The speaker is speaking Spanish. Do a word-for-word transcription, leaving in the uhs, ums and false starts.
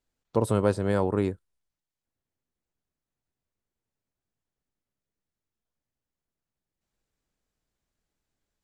Torso me parece medio aburrido.